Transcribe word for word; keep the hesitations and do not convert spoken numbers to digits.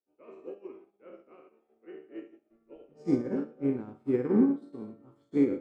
Σήμερα είναι αφιέρωμα στον Αυστρίο.